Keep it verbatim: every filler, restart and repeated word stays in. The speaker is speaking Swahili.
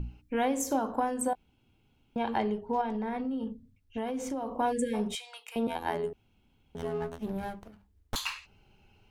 Rais wa kwanza Kenya alikuwa nani? Rais wa kwanza nchini Kenya alikuwa Jomo Kenyatta.